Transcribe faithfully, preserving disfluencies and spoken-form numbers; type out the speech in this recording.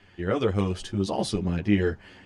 your other host, who is also my dear